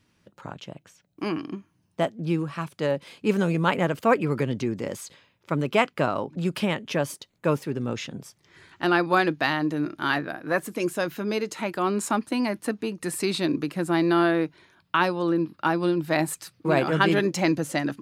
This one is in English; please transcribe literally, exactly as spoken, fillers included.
projects. Mm. That you have to, even though you might not have thought you were going to do this from the get-go, you can't just go through the motions. And I won't abandon either. That's the thing. So for me to take on something, it's a big decision because I know I will in, I will invest right. know, one hundred ten percent of